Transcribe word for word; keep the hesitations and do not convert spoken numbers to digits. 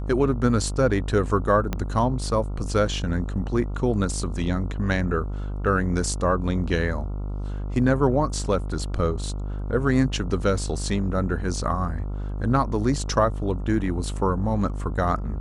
It would have been a study to have regarded the calm self-possession and complete coolness of the young commander during this startling gale. He never once left his post. Every inch of the vessel seemed under his eye, and not the least trifle of duty was for a moment forgotten.